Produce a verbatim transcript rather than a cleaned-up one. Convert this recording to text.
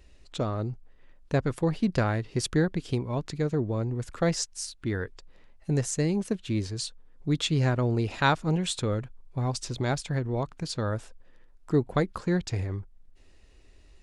John, that before he died, his spirit became altogether one with Christ's spirit, and the sayings of Jesus, which he had only half understood whilst his master had walked this earth, grew quite clear to him.